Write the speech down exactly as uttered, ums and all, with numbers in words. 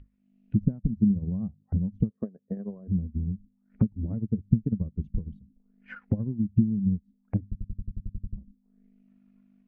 This happens to me a lot. I don't start trying to analyze my dreams. Like, why was I thinking about this person? Why were we doing this?